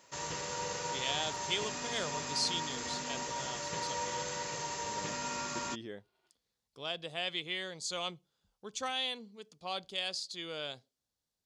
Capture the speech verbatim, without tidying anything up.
We have Caleb Bear, one of the seniors at the house. What's up, Caleb? Good to be here. Glad to have you here. And so I'm we're trying with the podcast to uh,